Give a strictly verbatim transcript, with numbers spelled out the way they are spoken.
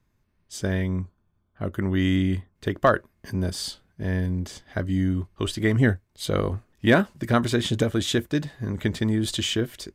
saying, how can we take part in this and have you host a game here? So yeah, the conversation has definitely shifted and continues to shift